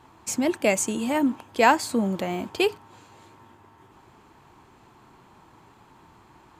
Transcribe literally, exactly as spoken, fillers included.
Smell कैसी है, हम क्या सूंघ रहे हैं। ठीक,